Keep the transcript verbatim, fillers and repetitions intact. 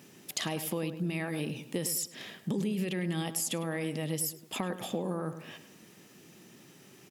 Typhoid Mary, this believe it or not story that is part horror,